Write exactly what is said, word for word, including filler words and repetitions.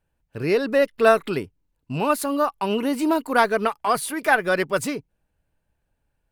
railway क्लर्कले मसँग अङ्ग्रेजीमा कुरा गर्न अस्वीकार गरेपछि